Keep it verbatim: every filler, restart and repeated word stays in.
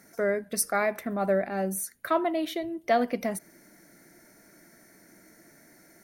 Berg described her mother as "combination delicatessen".